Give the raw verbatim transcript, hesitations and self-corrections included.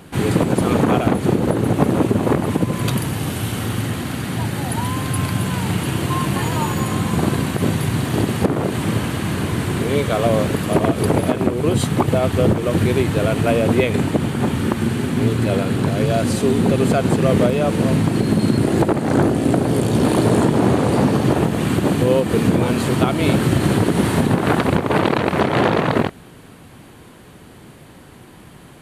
Biasanya salah parah. Ini kalau kalau U T N lurus kita ke belok kiri Jalan Raya Dieng. Ini Jalan Raya Su terusan Surabaya. Oh, Bendungan Sutami.